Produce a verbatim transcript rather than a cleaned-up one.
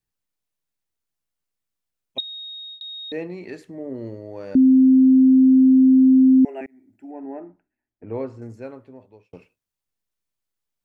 تاني اسمه اتنين واحد واحد اللي هو الزنزانة مئتين وحداشر.